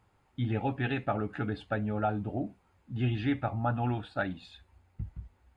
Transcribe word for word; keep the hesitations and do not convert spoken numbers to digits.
Il est repéré par le club espagnol Aldro, dirigé par Manolo Saiz.